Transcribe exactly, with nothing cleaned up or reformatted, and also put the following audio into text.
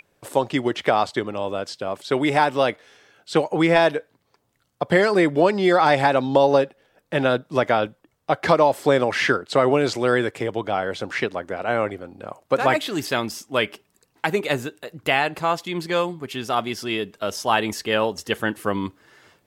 funky witch costume and all that stuff. So we had like, so we had, apparently one year I had a mullet and a, like a, a cut-off flannel shirt. So I went as Larry the Cable Guy or some shit like that. I don't even know. But that like, actually sounds like, I think as dad costumes go, which is obviously a, a sliding scale, it's different from